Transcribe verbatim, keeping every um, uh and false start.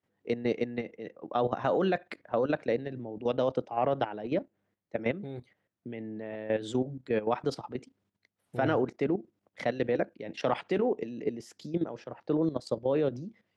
ان ان او هقول لك هقول لك لان الموضوع دوت اتعرض عليا، تمام، مم. من آه، زوج واحده صاحبتي. فانا مم. قلت له خلي بالك، يعني شرحت له ال- السكيم او شرحت له النصبايه دي